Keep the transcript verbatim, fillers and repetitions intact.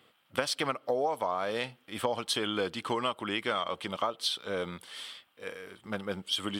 Hvad skal man overveje i forhold til de kunder og kollegaer og generelt, øh, man, man selvfølgelig